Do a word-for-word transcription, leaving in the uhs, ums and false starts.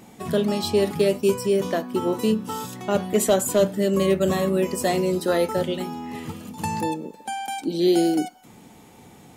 Circle में share किया कीजिए ताकि वो भी आपके साथ साथ मेरे बनाए हुए डिज़ाइन एंजॉय कर लें। तो ये